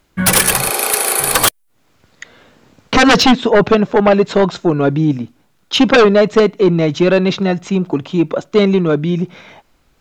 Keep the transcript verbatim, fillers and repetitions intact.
Kaizer Chiefs to open formal talks for Nwabali. Chippa United and Nigeria national team goalkeeper Stanley Nwabali